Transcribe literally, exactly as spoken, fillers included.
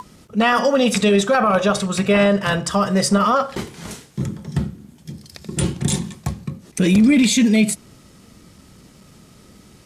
Now all we need to do is grab our adjustables again and tighten this nut up. But you really shouldn't need to